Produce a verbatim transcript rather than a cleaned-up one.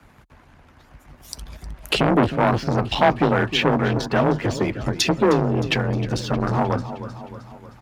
Candy floss is a popular children's delicacy, particularly during the summer holidays.